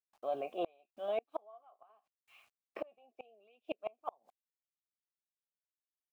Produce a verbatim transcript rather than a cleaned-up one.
ตัวเล็กๆเลย เพราะว่าแบบว่า คือจริง ๆ ลี่คิดไว้ สอง